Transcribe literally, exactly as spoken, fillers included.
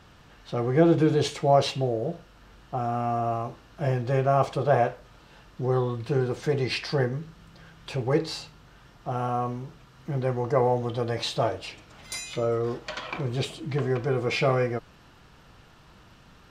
So we're going to do this twice more, uh, and then after that we'll do the finished trim to width, um, and then we'll go on with the next stage. So we'll just give you a bit of a showing of